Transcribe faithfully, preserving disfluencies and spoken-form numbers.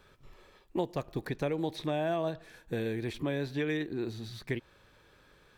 No tak tu kytaru moc ne, ale když jsme jezdili s